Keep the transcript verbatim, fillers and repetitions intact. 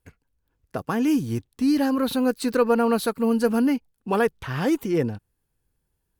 तपाईँले यति राम्रोसँग चित्र बनाउन सक्नुहुन्छ भन्ने मलाई थाहै थिएन!